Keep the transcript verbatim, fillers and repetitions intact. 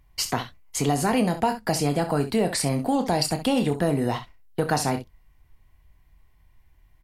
sillä Zarina pakkasi ja jakoi työkseen kultaista keijupölyä, joka sai